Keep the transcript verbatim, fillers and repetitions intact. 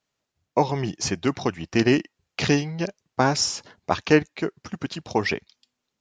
Hormis ces deux produits télé, Kring passe par quelques plus petits projets.